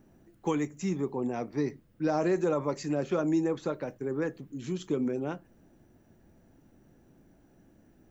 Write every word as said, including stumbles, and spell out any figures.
collective qu'on avait, l'arrêt de la vaccination en mille neuf cent quatre-vingts jusqu'à maintenant,